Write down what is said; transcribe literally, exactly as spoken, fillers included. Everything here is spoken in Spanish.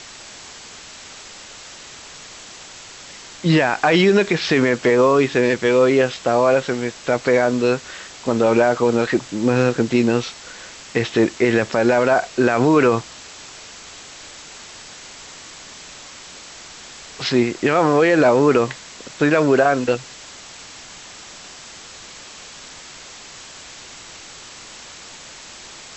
Ya, hay uno que se me pegó y se me pegó y hasta ahora se me está pegando cuando hablaba con los argen- los argentinos, este, en la palabra laburo. Sí, yo me voy al laburo, estoy laburando.